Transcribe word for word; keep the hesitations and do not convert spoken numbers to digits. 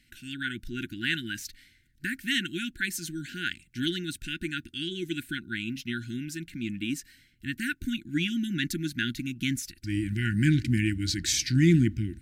Colorado political analyst, back then oil prices were high. Drilling was popping up all over the Front Range near homes and communities, and at that point real momentum was mounting against it. The environmental community was extremely potent.